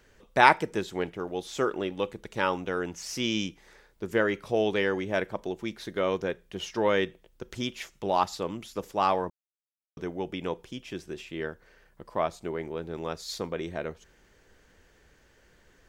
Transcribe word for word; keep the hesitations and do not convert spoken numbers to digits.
back at this winter, we'll certainly look at the calendar and see the very cold air we had a couple of weeks ago that destroyed the peach blossoms, the flower. There will be no peaches this year across New England unless somebody had a